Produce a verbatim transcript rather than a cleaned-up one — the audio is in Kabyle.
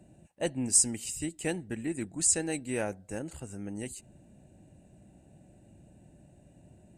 Ad d-nesmekti kan belli deg ussan-agi iɛeddan xedmen yakan.